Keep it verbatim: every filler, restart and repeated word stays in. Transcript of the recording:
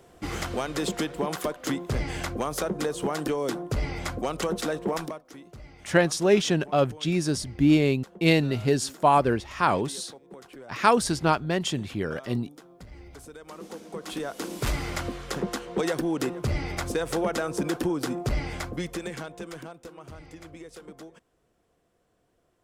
One district, one factory, one sadness, one joy, one torchlight, one battery. Translation of Jesus being in his Father's house. A house is not mentioned here, and